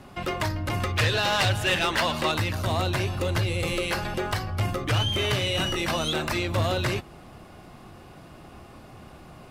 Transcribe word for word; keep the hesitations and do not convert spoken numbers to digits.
دل از غم خالی خالی کنی بیا که دیواله دیوالی